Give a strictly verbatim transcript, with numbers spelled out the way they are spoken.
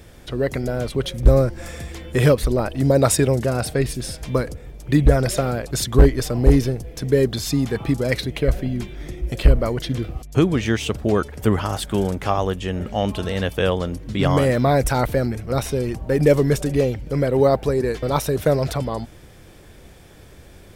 To recognize what you've done, it helps a lot. You might not see it on guys' faces, but deep down inside, it's great, it's amazing to be able to see that people actually care for you and care about what you do. Who was your support through high school and college and on to the N F L and beyond? Man, my entire family. When I say they never missed a game, no matter where I played at. When I say family, I'm talking about